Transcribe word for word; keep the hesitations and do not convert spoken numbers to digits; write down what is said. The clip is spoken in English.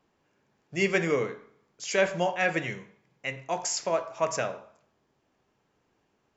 Niven Road Strathmore Avenue and Oxford Hotel